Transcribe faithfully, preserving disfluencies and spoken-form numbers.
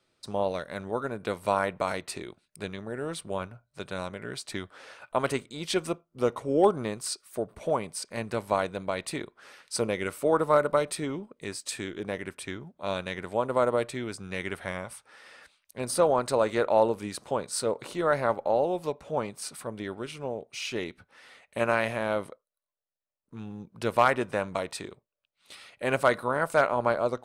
smaller, and we're going to divide by two. The numerator is one, the denominator is two. I'm going to take each of the, the coordinates for points and divide them by two. So negative four divided by two is two, uh, negative two. Uh, negative one divided by two is negative half. And so on until I get all of these points. So here I have all of the points from the original shape, and I have mm, divided them by two. And if I graph that on my other